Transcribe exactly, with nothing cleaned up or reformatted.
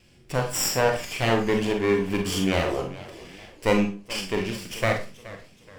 To, co chciał, będzie wybrzmiało. Ten czterdziesty czwarty